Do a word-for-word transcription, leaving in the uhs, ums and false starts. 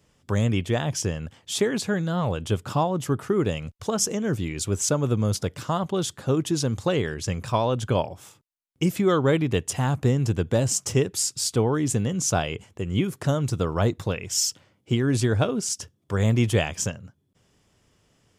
Brandi Jackson shares her knowledge of college recruiting, plus interviews with some of the most accomplished coaches and players in college golf. If you are ready to tap into the best tips, stories, and insight, then you've come to the right place. Here is your host, Brandi Jackson.